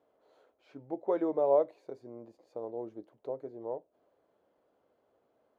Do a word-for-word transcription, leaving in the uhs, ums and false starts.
Je suis beaucoup allé au Maroc, ça c'est une- c'est un endroit où je vais tout le temps quasiment.